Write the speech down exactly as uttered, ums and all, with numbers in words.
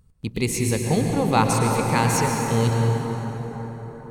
e precisa comprovar sua eficácia antes.